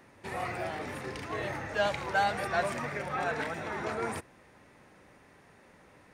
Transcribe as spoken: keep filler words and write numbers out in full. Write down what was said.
Up,